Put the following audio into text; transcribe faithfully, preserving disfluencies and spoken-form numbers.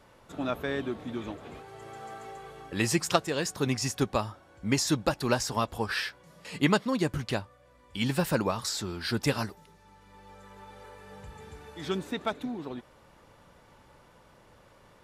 Ce qu'on a fait depuis deux ans. Les extraterrestres n'existent pas, mais ce bateau-là s'en rapproche. Et maintenant, il n'y a plus qu'à. Il va falloir se jeter à l'eau. Je ne sais pas tout aujourd'hui.